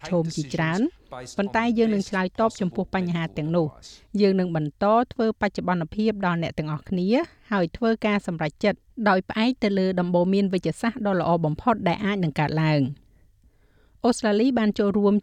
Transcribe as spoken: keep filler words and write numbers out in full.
ឈោមជាច្រើនប៉ុន្តែយើងនឹងឆ្លើយតបចំពោះបញ្ហាទាំងនោះយើងនឹងបន្តធ្វើបច្ចុប្បន្នភាពដល់អ្នកទាំងអស់គ្នាហើយធ្វើការសម្រេចចិត្តដោយផ្អែកទៅលើដំបូន្មានវិទ្យាសាស្ត្រដ៏ល្អបំផុតដែលអាចនឹងកើតឡើងអូស្ត្រាលីបានចូលរួម